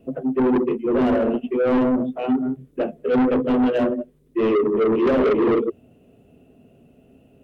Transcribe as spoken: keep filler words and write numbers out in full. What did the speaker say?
bastante deteriorada, no llegábamos a las treinta cámaras de seguridad de